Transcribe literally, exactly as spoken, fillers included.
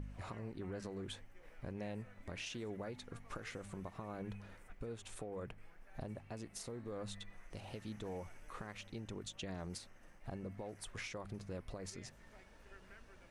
hung irresolute, and then, by sheer weight of pressure from behind, burst forward, and as it so burst, the heavy door crashed into its jambs, and the bolts were shot into their places.